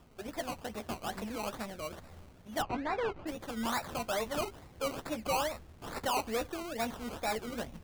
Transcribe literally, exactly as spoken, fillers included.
but you can also just not like ignore ten of those. The another trick to might stop over is to don't stop looking once you start eating.